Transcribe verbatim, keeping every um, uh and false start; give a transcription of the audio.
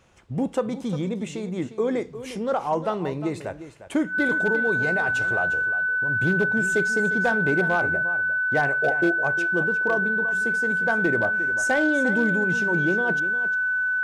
Bu tabii ki yeni bir şey değil. Öyle şunlara aldanmayın gençler. Türk Dil Kurumu yeni açıkladı. bin dokuz yüz seksen ikiden beri var be. Yani o, o açıkladığı kural bin dokuz yüz seksen ikiden beri var. Sen yeni duyduğun için o yeni aç